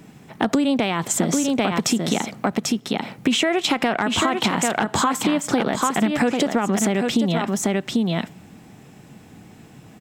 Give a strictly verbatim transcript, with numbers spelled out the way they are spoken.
A bleeding diathesis, a bleeding diathesis or petechia. Be sure to check out our Be podcast, sure check out our paucity of platelets, and approach to thrombocytopenia.